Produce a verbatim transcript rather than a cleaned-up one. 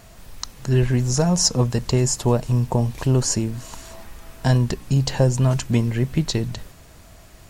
The results of the test were inconclusive, and it has not been repeated.